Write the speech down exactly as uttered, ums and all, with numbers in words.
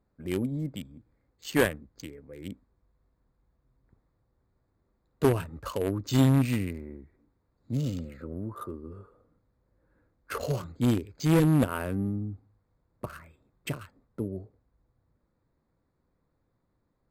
刘一鼎炫解围。断头今日意如何？创业艰难百战多。